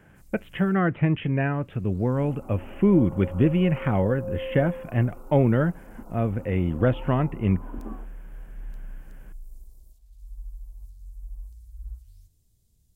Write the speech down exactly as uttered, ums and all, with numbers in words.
Let's turn our attention now to the world of food with Vivian Howard, the chef and owner of a restaurant in